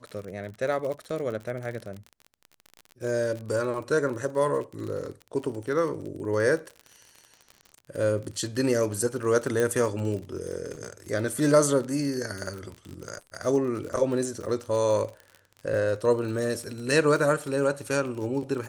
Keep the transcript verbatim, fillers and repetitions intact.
اكتر؟ يعني بتلعب اكتر ولا بتعمل حاجة تانية؟ آه، ب- انا قلت لك انا بحب اقرا الكتب وكده وروايات. آه، بتشدني أوي بالذات الروايات اللي هي فيها غموض. آه، يعني الفيل الأزرق دي، آه، أول أول ما نزلت قريتها. آه، تراب الماس اللي هي الروايات، عارف اللي هي الروايات اللي فيها الغموض دي، اللي